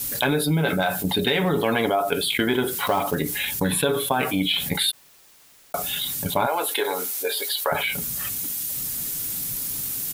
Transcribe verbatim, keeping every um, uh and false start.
And this is Minute Math, and today we're learning about the distributive property. We simplify each expression. If I was given this expression,